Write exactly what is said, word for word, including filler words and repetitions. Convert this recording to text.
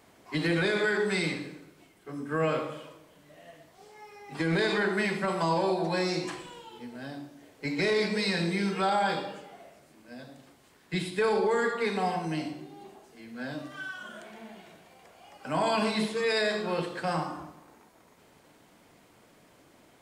He delivered me from drugs. He delivered me from my old ways. Amen. He gave me a new life. Amen. He's still working on me. Amen. And all he said was, come.